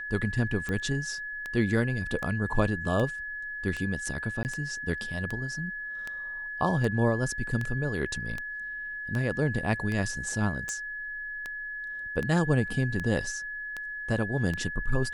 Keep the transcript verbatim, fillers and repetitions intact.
their contempt of riches, their yearning after unrequited love, their human sacrifices, their cannibalism, all had more or less become familiar to me, and I had learned to acquiesce in silence. But now when it came to this, that a woman should propose